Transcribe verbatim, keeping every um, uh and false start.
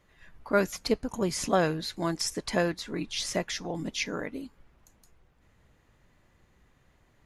Growth typically slows once the toads reach sexual maturity.